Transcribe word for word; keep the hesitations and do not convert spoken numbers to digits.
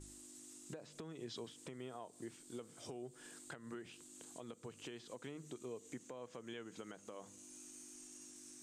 That stone is also teaming up with the whole Cambridge on the purchase, according to the people familiar with the matter.